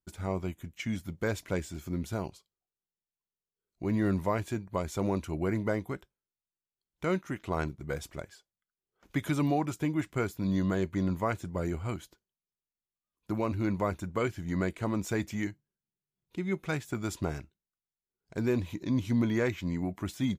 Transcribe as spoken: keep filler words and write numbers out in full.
as to how they could choose the best places for themselves. When you're invited by someone to a wedding banquet, don't recline at the best place, because a more distinguished person than you may have been invited by your host. The one who invited both of you may come and say to you, "Give your place to this man," and then in humiliation you will proceed